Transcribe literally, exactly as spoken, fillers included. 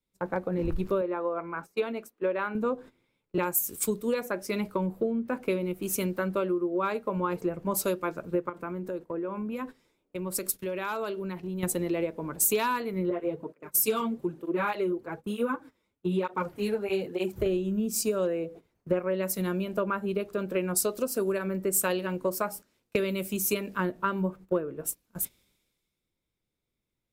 acá con el equipo de la Gobernación explorando las futuras acciones conjuntas que beneficien tanto al Uruguay como al hermoso depart- departamento de Colombia. Hemos explorado algunas líneas en el área comercial, en el área de cooperación, cultural, educativa, y a partir de, de este inicio de, de relacionamiento más directo entre nosotros, seguramente salgan cosas que beneficien a ambos pueblos. Así.